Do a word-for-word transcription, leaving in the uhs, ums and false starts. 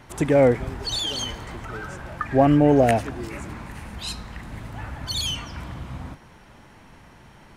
To go. One more lap.